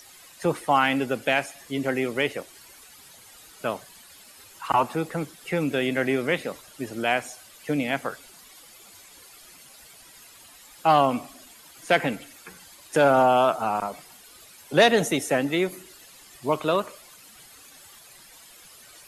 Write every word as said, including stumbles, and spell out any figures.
to find the best interleave ratio. So how to tune the interleave ratio with less tuning effort. Um, second, the uh, latency sensitive workload